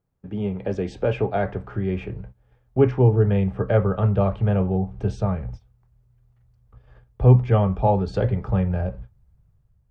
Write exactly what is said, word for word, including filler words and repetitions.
being as a special act of creation, which will remain forever undocumentable to science. Pope John Paul the Second claimed that